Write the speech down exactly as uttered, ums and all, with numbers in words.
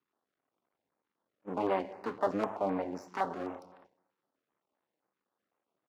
Блять, тупо знакомый с тобой.